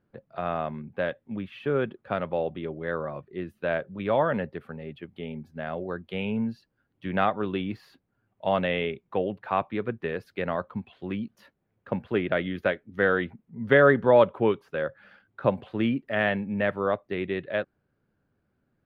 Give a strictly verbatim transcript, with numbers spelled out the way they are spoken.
um, that we should kind of all be aware of is that we are in a different age of games now, where games do not release on a gold copy of a disc and are complete, complete. I use that very, very broad quotes there, complete and never updated at